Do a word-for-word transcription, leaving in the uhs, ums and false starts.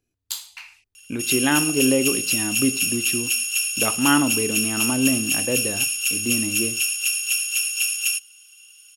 Lucilam gilego i ceng abic ducu dok man obedo nino maleng adada i dinigi.